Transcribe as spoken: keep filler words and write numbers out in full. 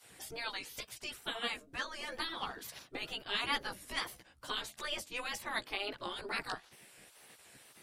It's nearly sixty-five billion dollars, making Ida the fifth costliest U S hurricane on record.